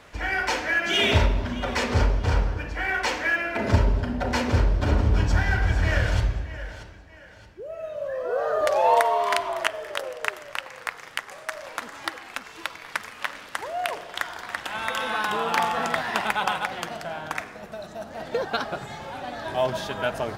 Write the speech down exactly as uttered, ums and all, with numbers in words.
Oh shit, that's all.